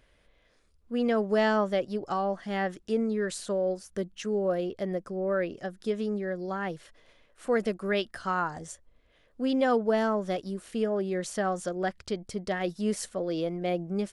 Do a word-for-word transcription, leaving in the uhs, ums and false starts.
We know well that you all have in your souls the joy and the glory of giving your life for the great cause. We know well that you feel yourselves elected to die usefully and magnificently